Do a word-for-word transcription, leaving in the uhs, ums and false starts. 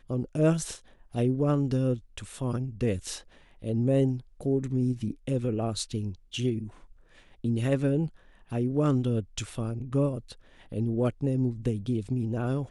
On earth I wandered to find death, and men called me the everlasting Jew. In heaven I wandered to find God, and what name would they give me now?